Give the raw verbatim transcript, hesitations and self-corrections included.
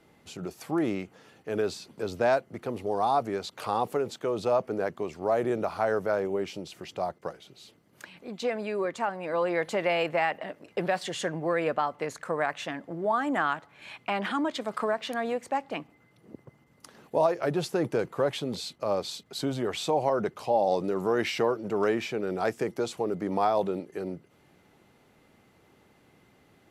to three. And as, as that becomes more obvious, confidence goes up, and that goes right into higher valuations for stock prices. Jim, you were telling me earlier today that investors shouldn't worry about this correction. Why not? And how much of a correction are you expecting? Well, I, I just think that corrections, uh, Susie, are so hard to call, and they're very short in duration, and I think this one would be mild in, in